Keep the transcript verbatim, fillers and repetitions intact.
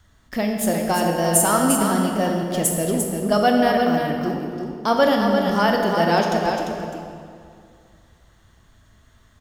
ಖಂಡ್ ಸರ್ಕಾರದ ಸಾಂವಿಧಾನಿಕ ಮುಖ್ಯಸ್ಥರು ಗವರ್ನರ್ ಆಗಿದ್ದು ಅವರನ್ನು ಭಾರತದ ರಾಷ್ಟ್ರಪತಿ